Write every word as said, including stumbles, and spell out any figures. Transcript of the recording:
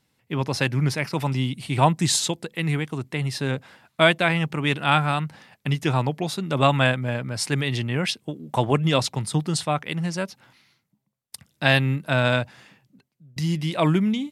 En wat dat zij doen is echt wel van die gigantisch zotte, ingewikkelde technische uitdagingen proberen aangaan en niet te gaan oplossen. Dat wel met, met, met slimme ingenieurs, ook al worden die als consultants vaak ingezet. En uh, die, die alumni,